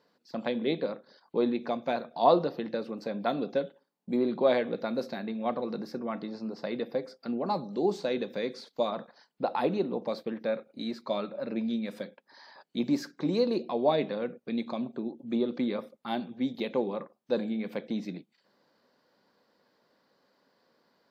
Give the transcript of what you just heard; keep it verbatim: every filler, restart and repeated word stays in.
Sometime later, while we compare all the filters, once I am done with it, we will go ahead with understanding what are all the disadvantages and the side effects. And one of those side effects for the ideal low pass filter is called a ringing effect. It is clearly avoided when you come to B L P F, and we get over the ringing effect easily.